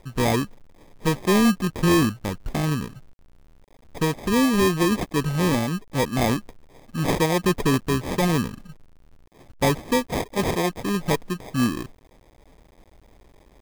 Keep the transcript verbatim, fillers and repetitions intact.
bright, her form decayed but tiny. Till through her wasted hand, at night, you saw the taper shining, by such a sultry hectic hue.